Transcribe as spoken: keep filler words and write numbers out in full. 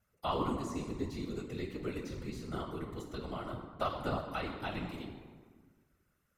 ഔറംഗസീബിന്റെ ജീവിതത്തിലേക്ക് വെളിച്ചം വീശുന്ന ഒരു പുസ്തകമാണ് തബ്ദ ഐ അലങ്കിരി.